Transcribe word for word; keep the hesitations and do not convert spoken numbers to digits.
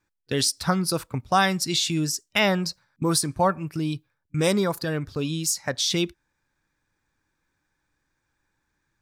There's tons of compliance issues, and most importantly, many of their employees had shaped